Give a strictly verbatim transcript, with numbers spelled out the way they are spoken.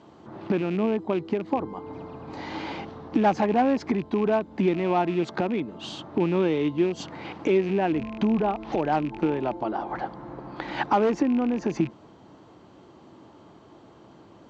pero no de cualquier forma. La Sagrada Escritura tiene varios caminos. Uno de ellos es la lectura orante de la palabra. A veces no necesitamos